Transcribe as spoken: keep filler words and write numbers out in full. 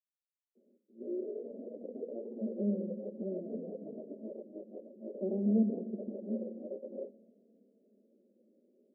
Orangnya nggak asik banget.